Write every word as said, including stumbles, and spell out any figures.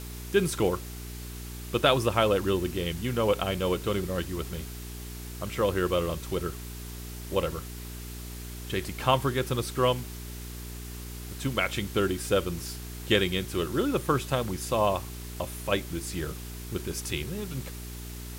Didn't score. But that was the highlight reel of the game. You know it, I know it. Don't even argue with me. I'm sure I'll hear about it on Twitter. Whatever. J T Compher gets in a scrum. The two matching thirty-sevens getting into it. Really the first time we saw a fight this year with this team. They've been